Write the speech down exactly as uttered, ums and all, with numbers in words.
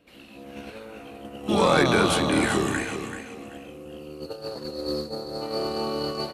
Why doesn't he hurry?